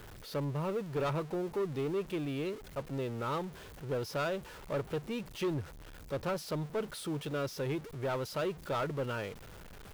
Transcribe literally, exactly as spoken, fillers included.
संभावित ग्राहकों को देने के लिए अपने नाम, व्यवसाय और प्रतीक चिह्न तथा संपर्क सूचना सहित व्यावसायिक कार्ड बनाएं।